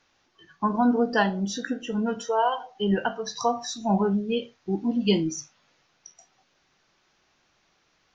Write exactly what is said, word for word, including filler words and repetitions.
En Grande-Bretagne, une sous-culture notoire est le ', souvent relié au hooliganisme.